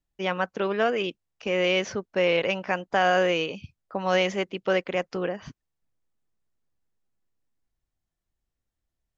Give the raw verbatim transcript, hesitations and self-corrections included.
se llama True Blood y quedé súper encantada de como de ese tipo de criaturas.